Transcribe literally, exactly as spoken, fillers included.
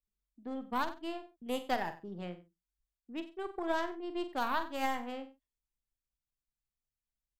दुर्भाग्य लेकर आती है। विष्णु पुराण में भी कहा गया है